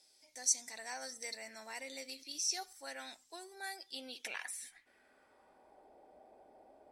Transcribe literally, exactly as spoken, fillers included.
Los encargados de renovar el edificio fueron Ullman y Niklas.